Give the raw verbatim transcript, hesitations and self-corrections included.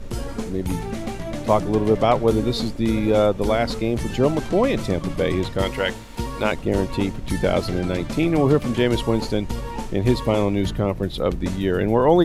maybe talk a little bit about whether this is the uh, the last game for Gerald McCoy in Tampa Bay. His contract not guaranteed for two thousand nineteen. And we'll hear from Jameis Winston in his final news conference of the year. And we're only